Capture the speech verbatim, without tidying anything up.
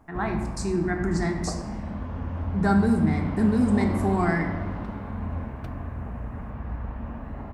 my life to represent the movement, the movement for